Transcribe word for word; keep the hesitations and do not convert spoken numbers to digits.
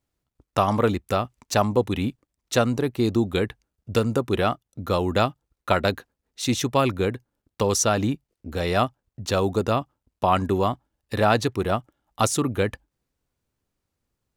Tamralipta, Champapuri, Chandraketugarh, Dantapura, Gowda, Kadak, Sisupalgarh, Tosali, Gaya, Jaugada, Pandua, Rajapura, അസുർഗഡ്